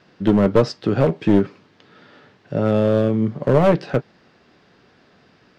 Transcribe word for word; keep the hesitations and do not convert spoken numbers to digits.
do my best to help you. Um, alright.